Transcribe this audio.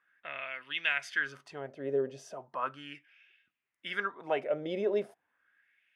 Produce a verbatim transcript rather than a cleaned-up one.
uh, remasters of two and three. They were just so buggy. Even, like, immediately